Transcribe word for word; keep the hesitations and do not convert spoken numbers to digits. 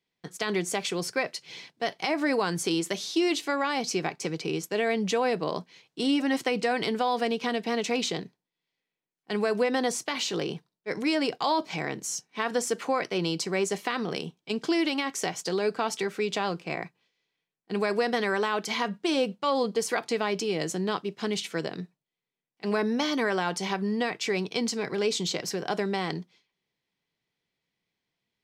standard sexual script, but everyone sees the huge variety of activities that are enjoyable, even if they don't involve any kind of penetration. And where women especially, but really all parents, have the support they need to raise a family, including access to low-cost or free childcare. And where women are allowed to have big, bold, disruptive ideas and not be punished for them. And where men are allowed to have nurturing, intimate relationships with other men,